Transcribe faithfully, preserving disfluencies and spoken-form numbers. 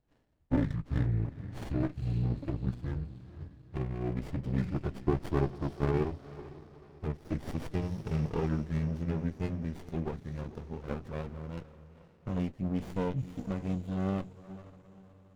where you can sort and remove everything. And uh, we can delete your Xbox Live profile, our fake system, and all your games and everything, basically wiping out the whole hard drive on it. Uh, you can restart, keep my games in it.